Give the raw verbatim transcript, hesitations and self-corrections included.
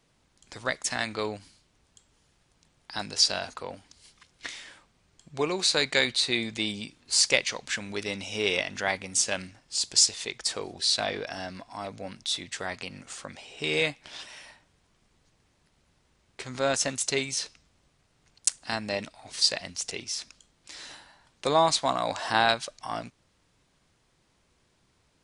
the rectangle and the circle. We'll also go to the sketch option within here and drag in some specific tools. So um, I want to drag in from here, convert entities, and then offset entities. The last one I'll have, I'm